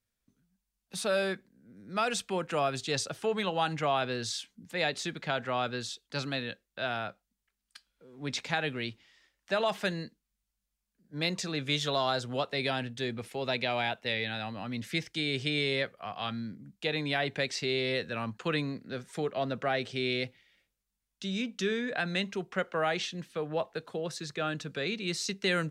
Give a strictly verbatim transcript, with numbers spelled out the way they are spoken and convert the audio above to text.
So motorsport drivers, Jess, are Formula One drivers, V eight supercar drivers, doesn't matter uh, which category, they'll often mentally visualize what they're going to do before they go out there. You know, I'm, I'm in fifth gear here, I'm getting the apex here, then I'm putting the foot on the brake here. Do you do a mental preparation for what the course is going to be? Do you sit there and